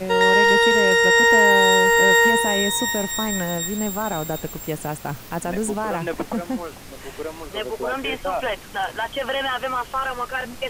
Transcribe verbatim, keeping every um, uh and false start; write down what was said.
O regăsire plăcută, piesa e super faină, vine vara odată cu piesa asta. Ați adus ne bucurăm, vara. Ne bucurăm mult, ne bucurăm mult. Ne bucurăm din suflet. Da. La ce vreme avem afară, măcar